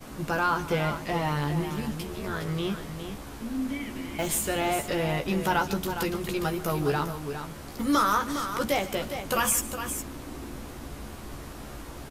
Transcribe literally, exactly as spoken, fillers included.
imparate eh, negli ultimi anni essere eh, imparato tutto in un clima di paura, ma potete tras- tras-